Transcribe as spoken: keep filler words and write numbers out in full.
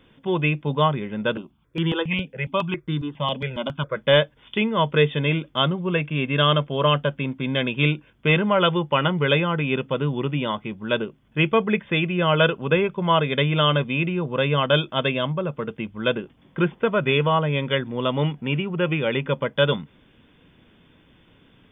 அப்போதே புகார் எழுந்தது. இந்நிலையில் ரிபப்ளிக் டிவி சார்பில் நடத்தப்பட்ட ஸ்டிங் ஆபரேஷனில் அணு உலைக்கு எதிரான போராட்டத்தின் பின்னணியில் பெருமளவு பணம் விளையாடி இருப்பது உறுதியாகியுள்ளது. ரிபப்ளிக் செய்தியாளர் உதயகுமார் இடையிலான வீடியோ உரையாடல் அதை அம்பலப்படுத்தியுள்ளது. கிறிஸ்தவ தேவாலயங்கள் மூலமும் நிதி உதவி அளிக்கப்பட்டதும்